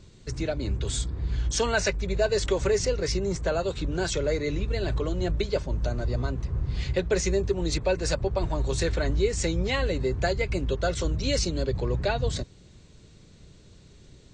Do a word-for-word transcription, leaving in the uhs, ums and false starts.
estiramientos. Son las actividades que ofrece el recién instalado gimnasio al aire libre en la colonia Villa Fontana Diamante. El presidente municipal de Zapopan, Juan José Frangé, señala y detalla que en total son diecinueve colocados en